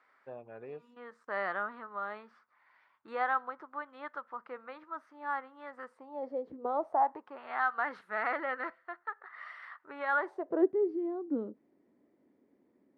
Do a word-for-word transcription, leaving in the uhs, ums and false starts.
É, não era isso? Isso, eram irmãs. E era muito bonito, porque mesmo senhorinhas assim, a gente mal sabe quem é a mais velha, né? E elas se protegendo.